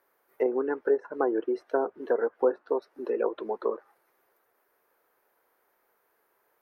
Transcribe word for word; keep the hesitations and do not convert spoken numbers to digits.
en una empresa mayorista de repuestos del automotor.